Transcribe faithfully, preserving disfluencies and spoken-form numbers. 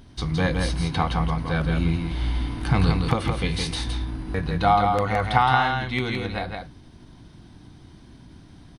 some bets, and he talked about that, but he kind of looked puffy-faced. The dog don't have time to do any of that.